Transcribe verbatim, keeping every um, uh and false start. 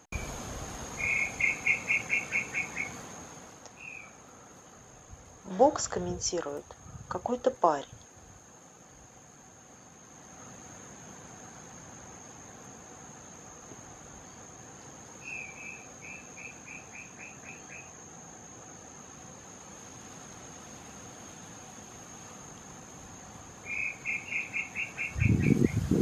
Бокс комментирует какой-то парень.